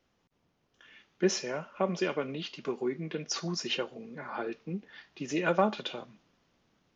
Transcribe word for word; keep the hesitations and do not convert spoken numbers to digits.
Bisher haben sie aber nicht die beruhigenden Zusicherungen erhalten, die sie erwartet haben.